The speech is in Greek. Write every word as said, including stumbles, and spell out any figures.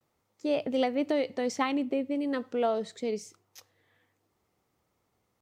Και δηλαδή το, το Shiny Day δεν είναι απλώς, ξέρεις,